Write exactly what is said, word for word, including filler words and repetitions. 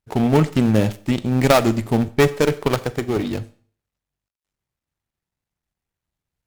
con molti innetti in grado di competere con la categoria.